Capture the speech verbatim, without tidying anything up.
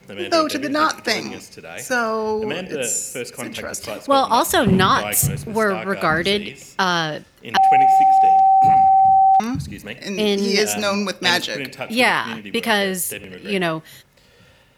though to the not thing. So Amanda it's, first contacted sites. Well, also knots were regarded uh, in twenty sixteen. Excuse me. And in, he is known with magic. Yeah, because you know.